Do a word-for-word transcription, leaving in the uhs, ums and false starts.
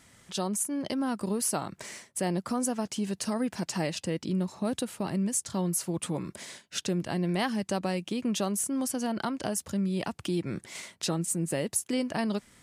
Johnson immer größer. Seine konservative Tory-Partei stellt ihn noch heute vor ein Misstrauensvotum. Stimmt eine Mehrheit dabei gegen Johnson, muss er sein Amt als Premier abgeben. Johnson selbst lehnt einen Rück